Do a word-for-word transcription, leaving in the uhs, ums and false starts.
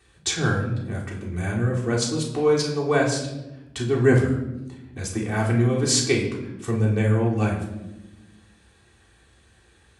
turned, after the manner of restless boys in the West, to the river as the avenue of escape from the narrow life.